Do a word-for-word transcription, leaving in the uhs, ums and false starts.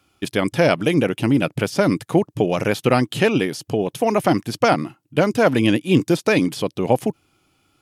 Just det, en tävling där du kan vinna ett presentkort på restaurang Kellys på tvåhundrafemtio spänn. Den tävlingen är inte stängd så att du har fort